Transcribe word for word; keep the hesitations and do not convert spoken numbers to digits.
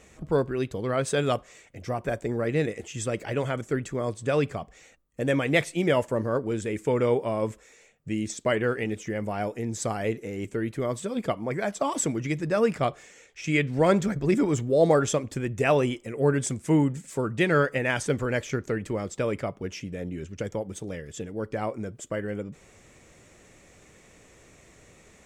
appropriately, told her how to set it up, and dropped that thing right in it. And she's like, I don't have a thirty-two ounce deli cup. And then my next email from her was a photo of the spider in its jam vial inside a thirty-two ounce deli cup. I'm like, that's awesome. Where'd you get the deli cup? She had run to, I believe it was Walmart or something, to the deli and ordered some food for dinner and asked them for an extra thirty-two ounce deli cup, which she then used, which I thought was hilarious. And it worked out, and the spider ended up